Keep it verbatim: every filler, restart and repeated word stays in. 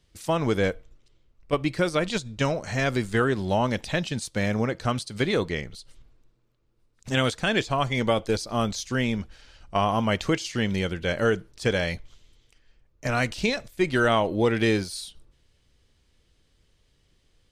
fun with it, but because I just don't have a very long attention span when it comes to video games. And I was kind of talking about this on stream, uh, on my Twitch stream the other day, or today, and I can't figure out what it is